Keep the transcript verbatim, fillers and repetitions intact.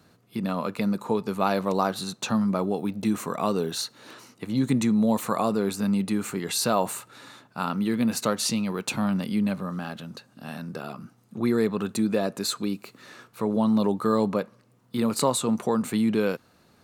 You know, again, the quote, the value of our lives is determined by what we do for others. If you can do more for others than you do for yourself, um, you're going to start seeing a return that you never imagined. And um, we were able to do that this week for one little girl. But, you know, it's also important for you to